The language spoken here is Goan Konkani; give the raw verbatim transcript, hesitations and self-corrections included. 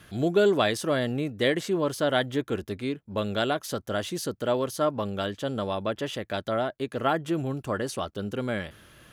मुघल व्हायसरॉयांनी देडशीं वर्सां राज्य करतकीर बंगालाक सतराशीं सतरा वर्सा बंगालच्या नवाबाच्या शेकातळा एक राज्य म्हूण थोडें स्वातंत्र्य मेळ्ळें.